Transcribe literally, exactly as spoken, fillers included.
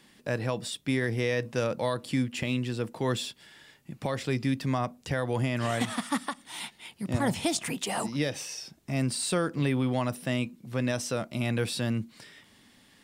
that helped spearhead the R Q changes, of course, partially due to my terrible handwriting. You're and, part of history, Joe. Yes, and certainly we want to thank Vanessa Anderson.